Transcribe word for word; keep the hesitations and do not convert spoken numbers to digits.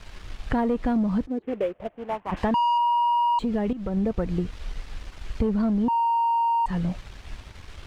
काल एका महत्त्वाच्या बैठकीला जाताना गाडी बंद पडली तेव्हा मी झालो.